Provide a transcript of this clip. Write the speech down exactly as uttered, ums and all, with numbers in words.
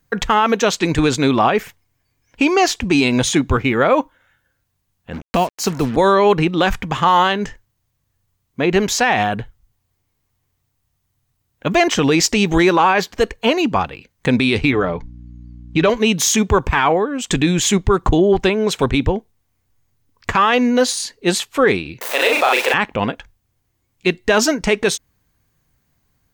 hard time adjusting to his new life. He missed being a superhero, and thoughts of the world he'd left behind made him sad. Eventually, Steve realized that anybody can be a hero. You don't need superpowers to do super cool things for people. Kindness is free, and anybody can act on it. It doesn't take a